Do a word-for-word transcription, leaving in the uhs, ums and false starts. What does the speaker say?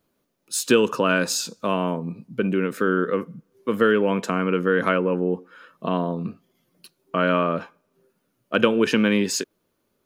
still class. Um, been doing it for a, a very long time at a very high level. Um, I uh, I don't wish him any